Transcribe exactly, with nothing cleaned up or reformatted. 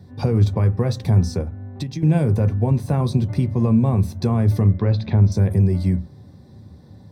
posed by breast cancer. Did you know that one thousand people a month die from breast cancer in the U K?